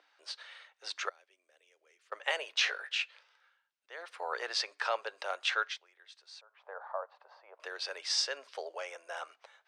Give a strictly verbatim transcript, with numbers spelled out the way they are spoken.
is driving many away from any church. Therefore, it is incumbent on church leaders to search their hearts to see if there is any sinful way in them